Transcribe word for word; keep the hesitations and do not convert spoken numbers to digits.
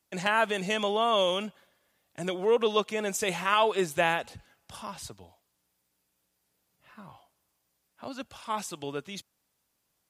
and have in him alone, and the world will look in and say, how is that possible? How? How is it possible that these